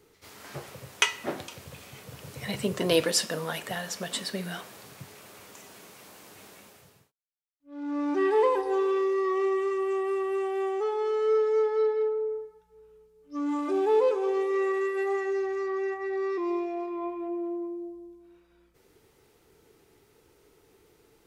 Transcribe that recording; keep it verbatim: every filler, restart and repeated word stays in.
And I think the neighbors are going to like that as much as we will.